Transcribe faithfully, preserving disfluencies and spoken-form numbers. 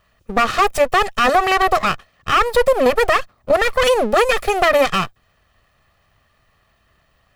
ᱵᱟᱦᱟ ᱪᱮᱛᱟᱱ ᱟᱞᱚᱢ ᱞᱮᱵᱮᱫᱚᱜᱼᱟ᱾ ᱟᱢ ᱡᱩᱫᱤᱢ ᱞᱮᱵᱮᱫᱟ ᱚᱱᱟ ᱠᱚ ᱤᱧ ᱵᱟᱹᱧ ᱟᱹᱠᱷᱨᱤᱧ ᱫᱟᱲᱮᱭᱟᱜᱼᱟ᱾